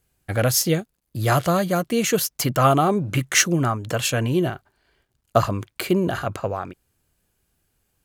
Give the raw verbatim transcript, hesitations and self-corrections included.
नगरस्य यातायातेषु स्थितानां भिक्षूणां दर्शनेन अहं खिन्नः भवामि।